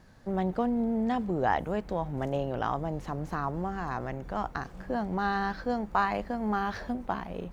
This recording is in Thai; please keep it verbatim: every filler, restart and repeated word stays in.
มันก็น่าเบื่อด้วยตัวของมันเองอยู่แล้วมันซ้ำๆอะค่ะมันก็อะเครื่องมาเครื่องไปเครื่องมาเครื่องไป